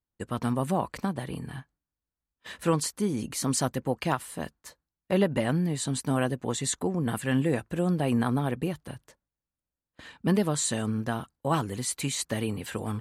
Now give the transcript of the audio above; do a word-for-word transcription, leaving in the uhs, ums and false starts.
Det var att de var vakna där inne. Från Stig som satte på kaffet, eller Benny som snörade på sig skorna för en löprunda innan arbetet. Men det var söndag och alldeles tyst där inifrån